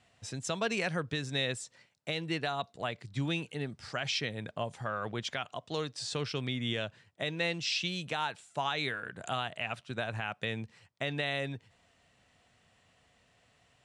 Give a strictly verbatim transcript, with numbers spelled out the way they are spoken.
And somebody at her business ended up like doing an impression of her, which got uploaded to social media. And then she got fired uh, after that happened. And then